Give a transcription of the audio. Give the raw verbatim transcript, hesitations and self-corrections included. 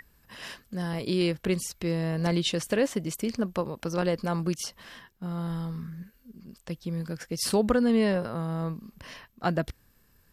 И, в принципе, наличие стресса действительно позволяет нам быть такими, как сказать, собранными, адаптивными,